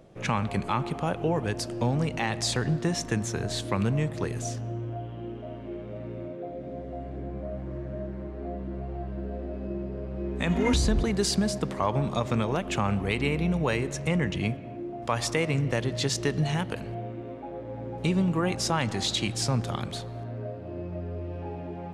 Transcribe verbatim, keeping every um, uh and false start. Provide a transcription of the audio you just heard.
The electron can occupy orbits only at certain distances from the nucleus. And Bohr simply dismissed the problem of an electron radiating away its energy by stating that it just didn't happen. Even great scientists cheat sometimes.